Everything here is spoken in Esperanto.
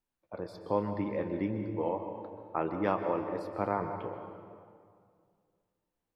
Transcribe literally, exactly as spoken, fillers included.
Respondi en lingvo alia ol Esperanto.